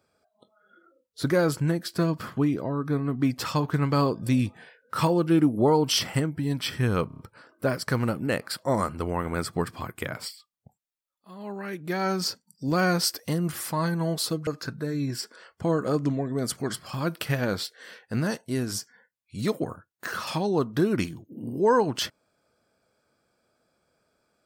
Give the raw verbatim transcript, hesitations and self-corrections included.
So guys, next up, we are going to be talking about the Call of Duty World Championship. That's coming up next on the Warring Man Sports Podcast. Alright guys, last and final subject of today's part of the Warring Man Sports Podcast, and that is your Call of Duty World Championship.